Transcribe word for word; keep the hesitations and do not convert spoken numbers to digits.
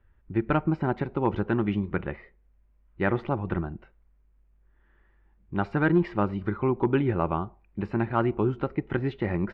Vypravme se na Čertovo břeteno v Jižních Brdech. Jaroslav Hodrment. Na severních svazích vrcholu Kobylí hlava, kde se nachází pozůstatky tvrziště Hengst,